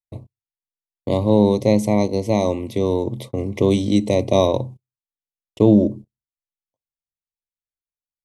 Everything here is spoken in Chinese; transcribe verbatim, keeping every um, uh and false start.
然后在萨拉戈萨，我们就从周一待到周五。